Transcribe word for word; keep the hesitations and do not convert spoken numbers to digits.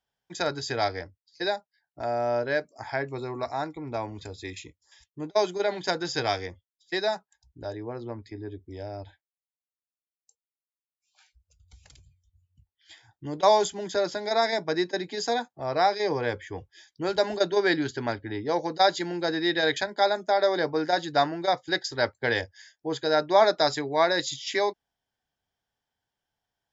سره د سراغه کله ریپ هایټ بزرله ان کوم دا موږ سره شي نو دا اوس ګوره موږ سره د سراغه کله دا ریورس بم تلری کو یار نو دا اوس موږ سره څنګه راغی په دې طریقې سره راغی او ریپ شو نو دا موږ دوه ویلیو استعمال کړي یو خدا چې موږ د دې ډایرکشن کالم ته اړولې بل دا چې دا موږ فلیکس ریپ کړي اوس کدا دواړه تاسو غواړئ چې یو